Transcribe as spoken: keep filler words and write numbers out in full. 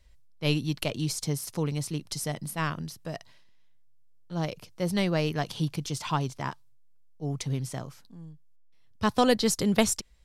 they you'd get used to falling asleep to certain sounds. But like, there's no way like he could just hide that all to himself. Mm. Pathologist invest-